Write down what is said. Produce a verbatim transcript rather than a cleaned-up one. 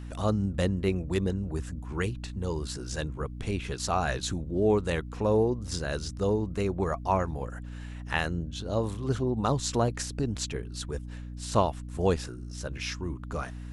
unbending women with great noses and rapacious eyes who wore their clothes as though they were armor, and of little mouse-like spinsters with soft voices and shrewd glances.